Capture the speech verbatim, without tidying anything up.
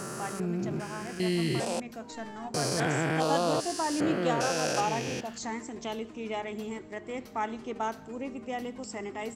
पालियों में चल रहा है। प्रथम पाली में कक्षा नौ व दस तथा द्वितीय पाली में ग्यारह व बारह की कक्षाएं संचालित की जा रही हैं। प्रत्येक पाली के बाद पूरे विद्यालय को सैनिटाइज